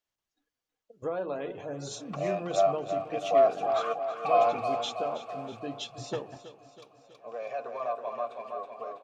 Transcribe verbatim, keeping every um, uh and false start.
Railay has numerous multi-pitch areas, most of which start from the beach itself. Okay, I had to run off my microphone real quick.